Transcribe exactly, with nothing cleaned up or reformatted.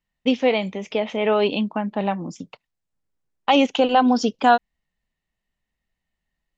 diferentes que hacer hoy en cuanto a la música. Ay, es que la música,